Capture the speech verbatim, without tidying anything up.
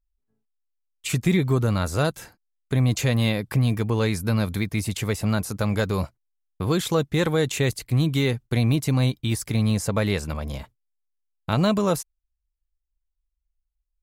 Четыре года назад, примечание, книга была издана в две тысячи восемнадцатом году, вышла первая часть книги «Примите мои искренние соболезнования». Она была